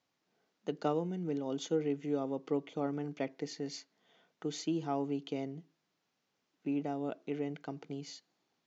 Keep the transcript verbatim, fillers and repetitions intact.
The government will also review our procurement practices to see how we can weed our errant companies.